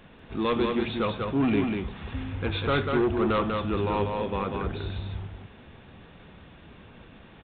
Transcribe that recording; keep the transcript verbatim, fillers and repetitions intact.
love it yourself fully, and start to open up to the love of others.